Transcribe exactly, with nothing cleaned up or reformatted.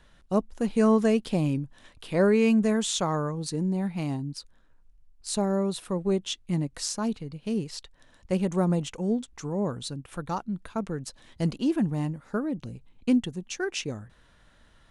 Up the hill they came, carrying their sorrows in their hands, sorrows for which, in excited haste, they had rummaged old drawers and forgotten cupboards, and even ran hurriedly into the churchyard.